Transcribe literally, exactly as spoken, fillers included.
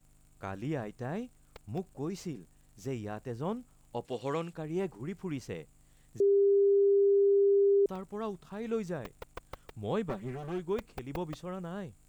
কালি আইতাই মোক কৈছিল যে ইয়াত এজন অপহৰণকাৰীয়ে ঘূৰি ফুৰিছে, তাৰ পৰা উঠাই লৈ যায়। মই বাহিৰলৈ গৈ খেলিব বিচৰা নাই।